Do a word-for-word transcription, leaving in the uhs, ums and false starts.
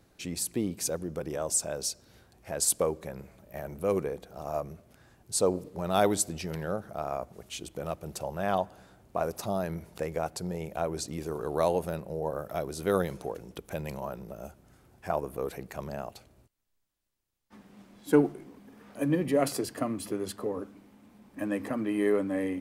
she speaks, everybody else has, has spoken and voted. Um, so when I was the junior, uh, which has been up until now, by the time they got to me, I was either irrelevant or I was very important, depending on uh, how the vote had come out. So a new justice comes to this court, and they come to you and they